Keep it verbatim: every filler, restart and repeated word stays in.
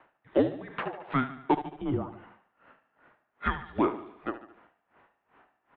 Only prophet of old. Here's well.